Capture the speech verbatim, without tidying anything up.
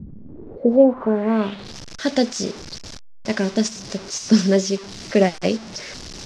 主人公は二十歳だから私たちと同じくらい